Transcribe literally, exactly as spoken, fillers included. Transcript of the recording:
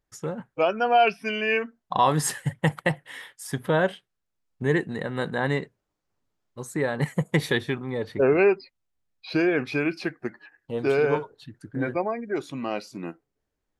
Yoksa? Ben de Mersinliyim. Abi süper. Nere, ne- yani nasıl yani? Şaşırdım gerçekten. Evet, şey hemşeri çıktık. Hemşire Ee, ol- çıktık. ne Evet. zaman gidiyorsun Mersin'e?